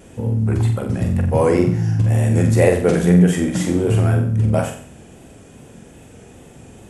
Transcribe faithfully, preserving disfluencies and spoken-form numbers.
principalmente. Poi eh, nel jazz per esempio si, si usa suonare il basso